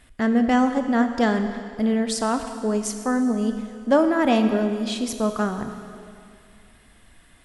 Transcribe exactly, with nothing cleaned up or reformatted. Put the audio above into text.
Amabel had not done, and in her soft voice, firmly, though not angrily, she spoke on.